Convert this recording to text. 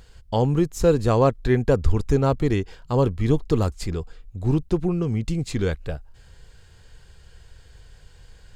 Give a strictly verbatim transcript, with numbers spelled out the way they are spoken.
অমৃতসর যাওয়ার ট্রেনটা ধরতে না পেরে আমার বিরক্ত লাগছিল, গুরুত্বপূর্ণ মিটিং ছিল একটা।